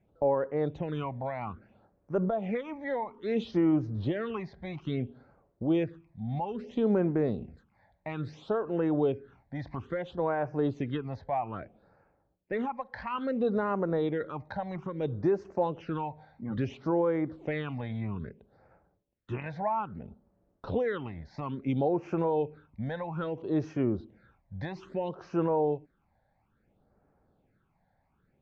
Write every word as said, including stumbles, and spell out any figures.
or Antonio Brown. The behavioral issues, generally speaking, with most human beings, and certainly with these professional athletes that get in the spotlight, they have a common denominator of coming from a dysfunctional, yep. destroyed family unit. Dennis Rodman, clearly some emotional, mental health issues, dysfunctional